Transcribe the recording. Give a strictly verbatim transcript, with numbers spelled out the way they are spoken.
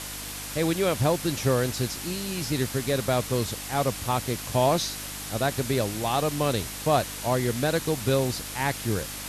Hey, when you have health insurance, it's easy to forget about those out-of-pocket costs. Now, that could be a lot of money, but are your medical bills accurate?